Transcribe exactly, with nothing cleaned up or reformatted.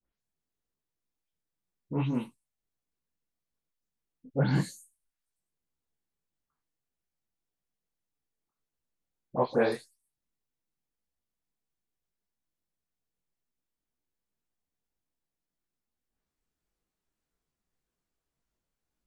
Uhum. Ok.